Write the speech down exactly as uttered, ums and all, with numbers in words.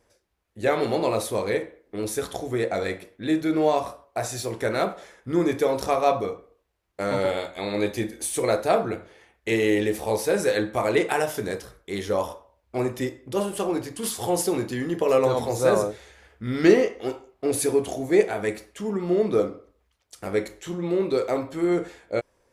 Il y a un moment dans la soirée, on s'est retrouvé avec les deux noirs assis sur le canapé. Nous, on était entre arabes, euh, on était sur la table, et les françaises, elles parlaient à la fenêtre. Et genre, on était dans une soirée, on était tous français, on était unis par la C'était langue un bizarre, française, ouais. mais on, on s'est retrouvé avec tout le monde, avec tout le monde un peu.